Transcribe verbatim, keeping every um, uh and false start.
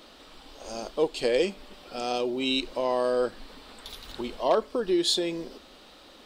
Uh, okay, uh, we are we are producing